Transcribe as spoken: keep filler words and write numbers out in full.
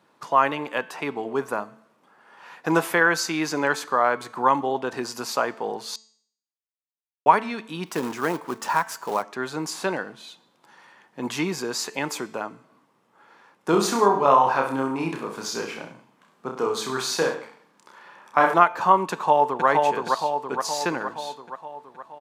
reclining at table with them. And the Pharisees and their scribes grumbled at his disciples. Why do you eat and drink with tax collectors and sinners? And Jesus answered them, those who are well have no need of a physician, but those who are sick. I have not come to call the righteous, but sinners.